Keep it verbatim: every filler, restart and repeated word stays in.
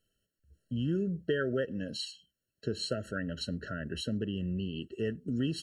you bear witness to suffering of some kind or somebody in need. It re-